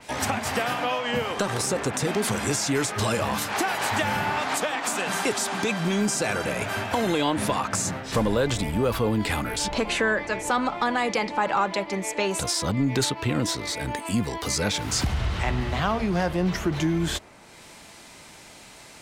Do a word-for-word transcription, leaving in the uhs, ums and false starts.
Touchdown O U. That'll set the table for this year's playoff. Touchdown Texas. It's Big Noon Saturday, only on Fox. From alleged U F O encounters. Picture of some unidentified object in space. To sudden disappearances and evil possessions. And now you have introduced